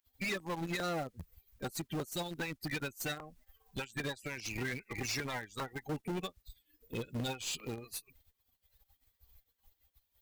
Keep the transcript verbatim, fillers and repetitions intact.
e avaliar a situação da integração das direções regionais da agricultura nas